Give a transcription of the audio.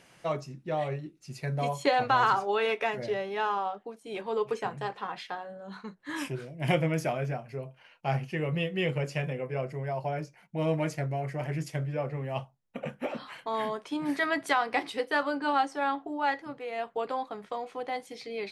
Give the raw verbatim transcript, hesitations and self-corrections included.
要几要一几千几刀，千吧，跑到几千，我也感对。觉要，估计以后都不想是。再爬山了。是的，然后他们想了想说，哎，这个命命和钱哪个比较重要？后来摸了摸钱包，说还是钱比较重要。哦，听你这么讲，感觉在温哥华虽然户外特别活动很丰富，但其实也是。